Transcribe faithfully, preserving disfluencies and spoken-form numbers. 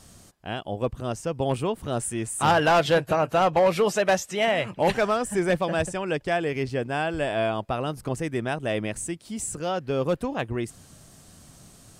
Hein, on reprend ça. Bonjour, Francis. Ah là, je t'entends. Bonjour, Sébastien. On commence ces informations locales et régionales euh, en parlant du Conseil des maires de la M R C qui sera de retour à Grace.